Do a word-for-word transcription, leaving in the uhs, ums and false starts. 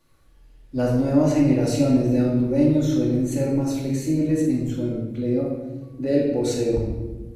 Las nuevas generaciones de hondureños suelen ser más flexibles en su empleo del voseo.